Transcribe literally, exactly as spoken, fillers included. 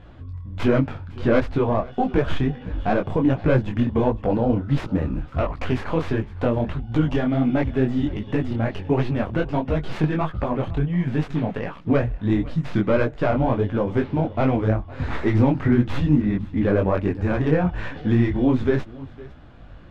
Jump, qui restera haut perché à la première place du Billboard pendant huit semaines. Alors Criss Cross est avant tout deux gamins, Mac Daddy et Daddy Mac, originaires d'Atlanta, qui se démarquent par leur tenue vestimentaire. Ouais, les kids se baladent carrément avec leurs vêtements à l'envers. Exemple, le jean il, est, il a la braguette derrière, les grosses vestes